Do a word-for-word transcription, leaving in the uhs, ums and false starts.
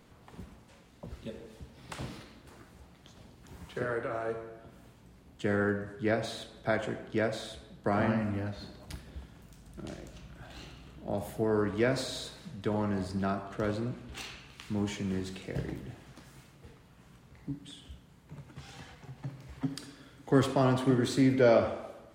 Yep. Jared, aye. Jared, yes. Patrick, yes. Brian? Brian, yes. All right. All four, yes. Dawn is not present. Motion is carried. Oops. Correspondence, we received uh,